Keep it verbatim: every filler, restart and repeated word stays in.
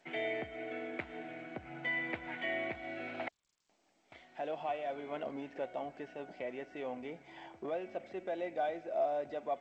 Hello hi everyone, उम्मीद करता हूँ कि सब खैरियत से होंगे। वेल well, सबसे पहले गाइस जब आप